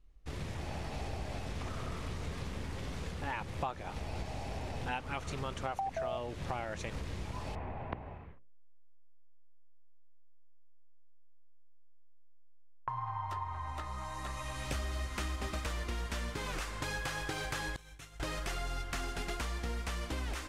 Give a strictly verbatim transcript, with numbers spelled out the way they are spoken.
Ah, bugger. Um, Alpha Team one to Alpha Control, priority.